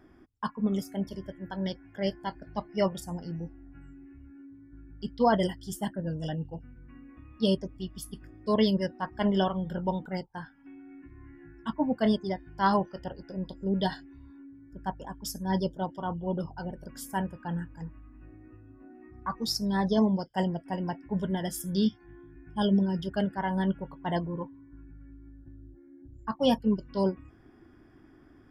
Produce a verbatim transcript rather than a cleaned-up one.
aku menuliskan cerita tentang naik kereta ke Tokyo bersama ibu. Itu adalah kisah kegagalanku, yaitu pipis di ketur yang diletakkan di lorong gerbong kereta. Aku bukannya tidak tahu ketur itu untuk ludah, tetapi aku sengaja pura-pura bodoh agar terkesan kekanakan. Aku sengaja membuat kalimat-kalimatku bernada sedih, lalu mengajukan karanganku kepada guru. Aku yakin betul